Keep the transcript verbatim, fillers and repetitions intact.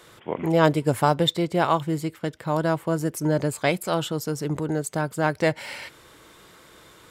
worden. Ja, und die Gefahr besteht ja auch, wie Sigfried Kauder, Vorsitzender des Rechtsausschusses im Bundestag, sagte,